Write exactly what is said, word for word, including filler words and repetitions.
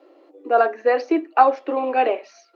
de l'exèrcit austrohongarès.